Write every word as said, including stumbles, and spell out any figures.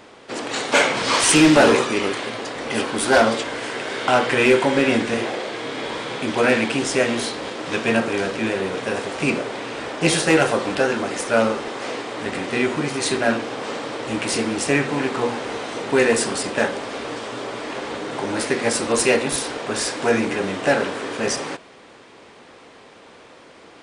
Sin embargo, el, el juzgado ha creído conveniente imponerle quince años de pena privativa de libertad efectiva. Eso está en la facultad del magistrado de criterio jurisdiccional, en que si el Ministerio Público puede solicitar, como en este caso doce años, pues puede incrementar lo que ofrece.